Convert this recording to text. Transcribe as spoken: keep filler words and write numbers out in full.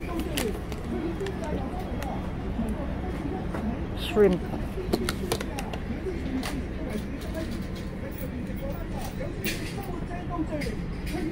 Shrimp.